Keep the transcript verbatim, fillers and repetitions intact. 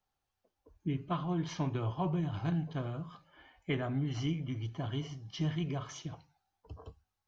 Les paroles sont de Robert Hunter et la musique du guitariste Jerry Garcia.